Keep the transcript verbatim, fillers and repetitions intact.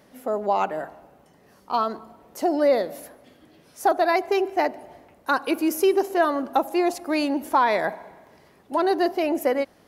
for water, um, to live. So that I think that uh, if you see the film A Fierce Green Fire, one of the things that it